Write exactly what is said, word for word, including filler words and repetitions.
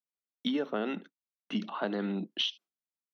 die einem